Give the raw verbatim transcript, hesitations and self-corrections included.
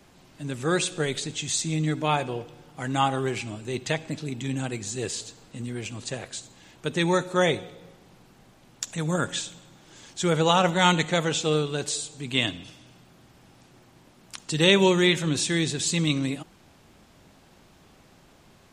And the verse breaks that you see in your Bible are not original. They technically do not exist in the original text. But they work great. It works. So we have a lot of ground to cover, so let's begin. Today we'll read from a series of seemingly